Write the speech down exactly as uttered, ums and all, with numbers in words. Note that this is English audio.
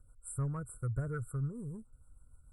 So much the better for me.